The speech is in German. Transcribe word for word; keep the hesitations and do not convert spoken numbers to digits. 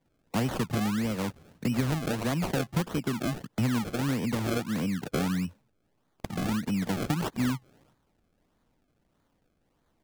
Eiche Panamera. Und wir haben am Samstag, Patrick und ich, haben uns lange unterhalten und ähm, sind in der fünften